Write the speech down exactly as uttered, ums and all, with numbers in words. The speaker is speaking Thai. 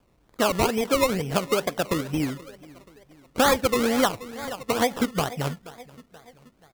ชาวบ้านนี้ก็ยังเห็นทำตัวปกติดีใครจะไปรู้ล่ะต้องให้คิดแบบนั้น